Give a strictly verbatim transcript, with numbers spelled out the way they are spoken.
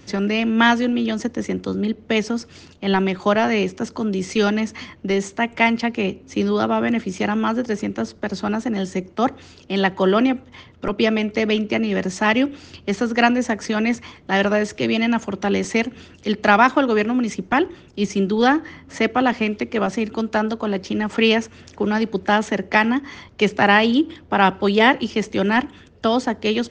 de más de un millón setecientos mil pesos en la mejora de estas condiciones de esta cancha que sin duda va a beneficiar a más de trescientas personas en el sector, en la colonia propiamente veinte aniversario. Estas grandes acciones la verdad es que vienen a fortalecer el trabajo del gobierno municipal y sin duda sepa la gente que va a seguir contando con la China Frías, con una diputada cercana que estará ahí para apoyar y gestionar todos aquellos